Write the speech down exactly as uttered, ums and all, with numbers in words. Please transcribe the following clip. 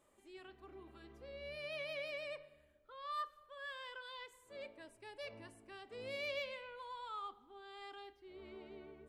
Si retrouve-t-il à faire si qu'est-ce que dit, qu'est-ce que dit la vérité?